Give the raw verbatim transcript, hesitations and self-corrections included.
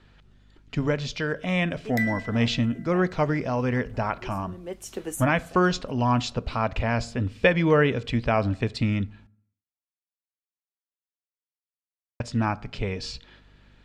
To register and for more information, go to recovery elevator dot com. When I first launched the podcast in February of two thousand fifteen, that's not the case.